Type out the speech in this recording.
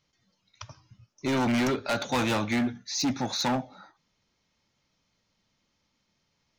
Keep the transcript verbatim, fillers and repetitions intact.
Et au mieux à trois virgule six pour cent